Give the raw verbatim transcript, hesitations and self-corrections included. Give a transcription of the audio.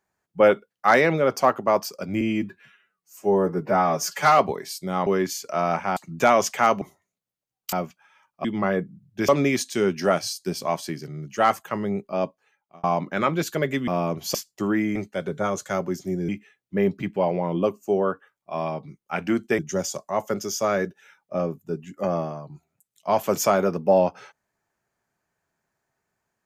But I am going to talk about a need for the Dallas Cowboys. Now, Cowboys uh, have Dallas Cowboys have uh, my there's some needs to address this offseason. The draft coming up, um, and I'm just going to give you um, three that the Dallas Cowboys need. The main people I want to look for. Um, I do think address the offensive side of the um, offensive side of the ball.